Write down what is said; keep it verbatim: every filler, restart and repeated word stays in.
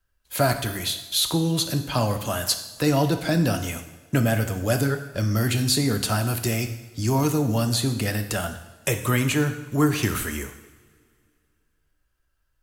Factories, schools, and power plants, they all depend on you. No matter the weather, emergency, or time of day, you're the ones who get it done. At Grainger, we're here for you.